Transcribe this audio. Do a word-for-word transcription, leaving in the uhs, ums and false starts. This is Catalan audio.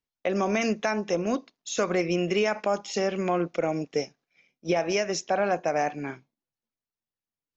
El moment tan temut sobrevindria potser molt prompte, i havia d'estar a la taverna.